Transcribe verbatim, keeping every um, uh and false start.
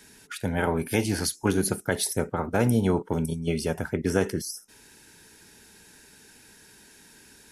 что мировой кризис используется в качестве оправдания невыполнения взятых обязательств.